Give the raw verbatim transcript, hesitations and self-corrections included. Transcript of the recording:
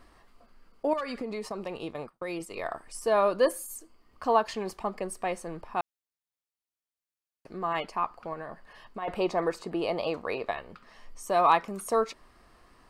Or you can do something even crazier. So this collection is Pumpkin Spice and Pug. My top corner, my page numbers to be in a raven. So I can search